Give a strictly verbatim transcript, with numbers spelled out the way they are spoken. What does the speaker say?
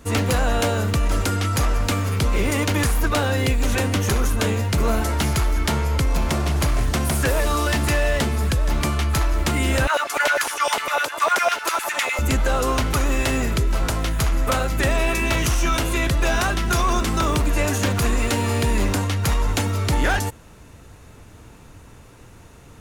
тебя и без твоих жемчужных глаз. Целый день я прошу по городу среди толпы, поверь, ищу тебя, ну, ну, где же ты? Я